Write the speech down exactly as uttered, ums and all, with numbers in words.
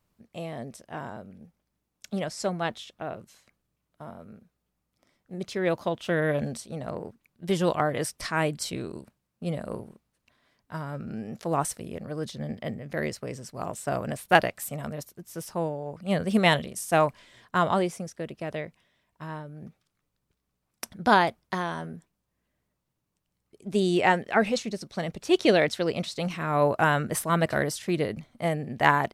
and um, you know, so much of um, material culture and, you know, visual art is tied to, you know, um, philosophy and religion and, and in various ways as well. So, and aesthetics, you know, there's it's this whole, you know, the humanities. So um, all these things go together. Um, but um, the um, art history discipline in particular, it's really interesting how um, Islamic art is treated, and that